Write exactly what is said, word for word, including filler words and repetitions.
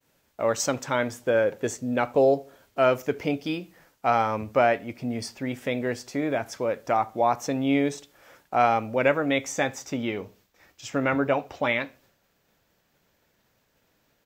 or sometimes the this knuckle of the pinky, um, but you can use three fingers too. That's what Doc Watson used. Um, whatever makes sense to you. Just remember, don't plant.